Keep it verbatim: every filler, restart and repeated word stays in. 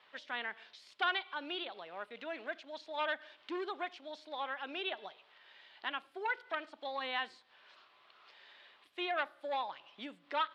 restrainer, stun it immediately. Or if you're doing ritual slaughter, do the ritual slaughter immediately. And a fourth principle is fear of falling. You've got